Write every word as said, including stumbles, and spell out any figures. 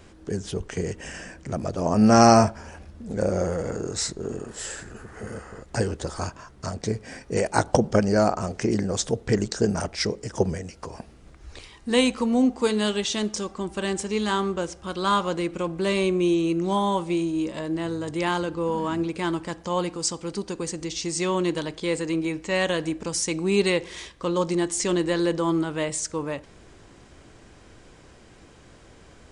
Penso che la Madonna eh, aiuterà anche e accompagnerà anche il nostro pellegrinaggio ecumenico. Lei comunque nella recente conferenza di Lambeth parlava dei problemi nuovi eh, nel dialogo anglicano-cattolico, soprattutto questa decisione della Chiesa d'Inghilterra di proseguire con l'ordinazione delle donne vescove.